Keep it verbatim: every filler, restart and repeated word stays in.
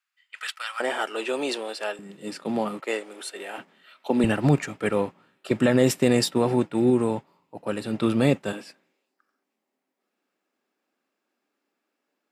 y pues poder manejarlo yo mismo. O sea, es como algo que me gustaría combinar mucho, pero ¿qué planes tienes tú a futuro o cuáles son tus metas?